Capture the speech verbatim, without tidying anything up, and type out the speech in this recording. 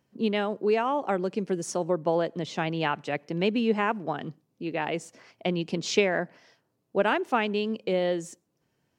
You know, we all are looking for the silver bullet and the shiny object, and maybe you have one, you guys, and you can share. What I'm finding is